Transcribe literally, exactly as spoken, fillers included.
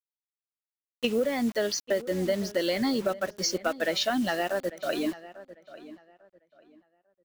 Figura entre els pretendents d'Helena i va participar per això en la guerra de Troia.